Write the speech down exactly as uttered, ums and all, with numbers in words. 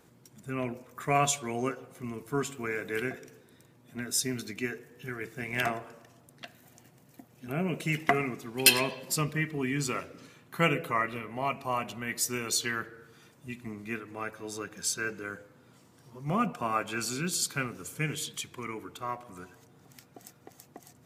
Then I'll cross roll it from the first way I did it, and it seems to get everything out. And I don't keep doing it with the roller. Some people use a credit card. Mod Podge makes this here. You can get it Michael's, like I said there. What Mod Podge is, is this is kind of the finish that you put over top of it.